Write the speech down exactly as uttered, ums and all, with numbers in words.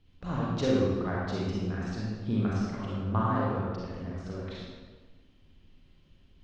"By Jove!" cried J T Maston, "he must have got a mile of it at the next election."